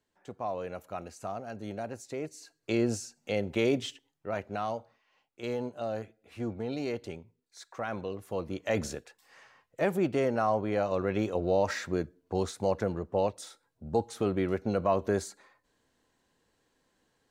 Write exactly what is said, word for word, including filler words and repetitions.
To power in Afghanistan, and the United States is engaged right now in a humiliating scramble for the exit. Every day now we are already awash with post-mortem reports. Books will be written about this.